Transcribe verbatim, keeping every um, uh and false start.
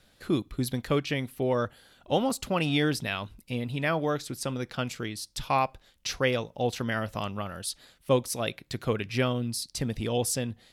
Koop, who's been coaching for almost twenty years now, and he now works with some of the country's top trail ultramarathon runners, folks like Dakota Jones, Timothy Olson,